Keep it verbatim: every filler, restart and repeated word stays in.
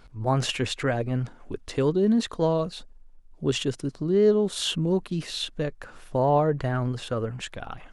monstrous dragon with Tilda in his claws was just a little smoky speck far down the southern sky.